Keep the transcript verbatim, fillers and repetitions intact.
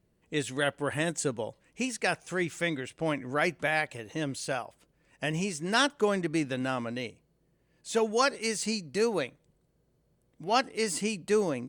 is reprehensible. He's got three fingers pointing right back at himself, and he's not going to be the nominee. So what is he doing? What is he doing